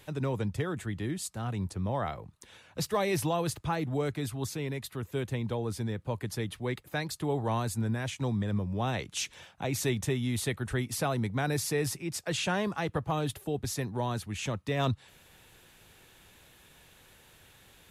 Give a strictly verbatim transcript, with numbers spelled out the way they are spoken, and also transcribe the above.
and the Northern Territory do starting tomorrow. Australia's lowest paid workers will see an extra thirteen dollars in their pockets each week thanks to a rise in the national minimum wage. A C T U Secretary Sally McManus says it's a shame a proposed four percent rise was shot down.